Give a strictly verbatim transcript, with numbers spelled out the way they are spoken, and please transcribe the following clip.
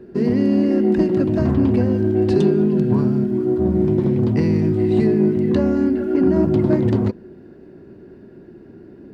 Pick a bag and get to work. If you don't, you're not going to